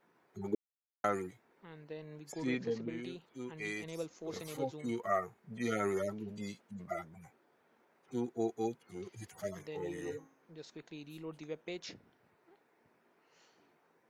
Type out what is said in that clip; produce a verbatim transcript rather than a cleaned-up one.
G R, and then we go to accessibility and we enable force enable zoom. Q R, G R Agudi Ibadan, two thousand two, and then we will just quickly reload the web page.